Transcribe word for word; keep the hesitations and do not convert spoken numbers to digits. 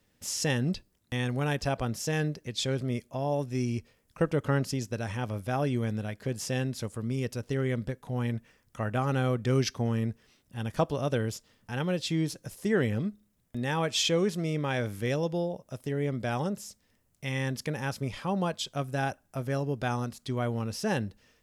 send. And when I tap on send, it shows me all the cryptocurrencies that I have a value in that I could send. So for me, it's Ethereum, Bitcoin, Cardano, Dogecoin, and a couple others. And I'm going to choose Ethereum. Now it shows me my available Ethereum balance, and it's going to ask me how much of that available balance do I want to send.